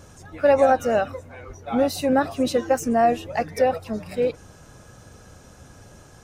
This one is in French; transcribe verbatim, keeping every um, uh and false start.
Collaborateurs: Monsieur Marc-Michel Personnage, acteurs qui ont créé